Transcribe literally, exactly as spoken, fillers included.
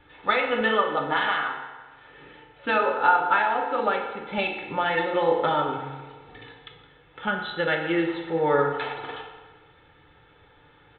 right in the middle of the map. So um, I also like to take my little um, punch that I use for